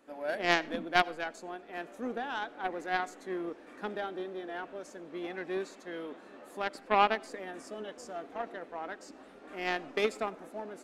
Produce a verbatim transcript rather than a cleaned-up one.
the way. And that was excellent. And through that, I was asked to come down to Indianapolis and be introduced to Flex products and Sonic's uh, car care products. And based on performance